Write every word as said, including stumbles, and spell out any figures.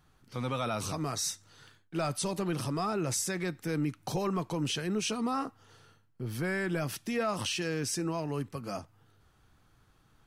אתה מדבר על עזה. חמאס. לעצור את המלחמה, לסגת מכל מקום שהיינו שם, ולהבטיח שסינואר לא ייפגע.